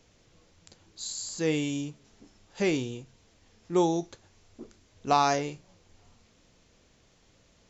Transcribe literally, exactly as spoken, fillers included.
See, he, look, lie.